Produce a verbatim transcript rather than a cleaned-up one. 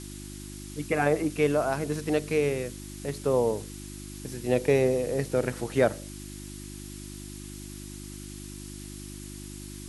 Y que la, y que la gente se tiene que esto, que se tiene que esto refugiar.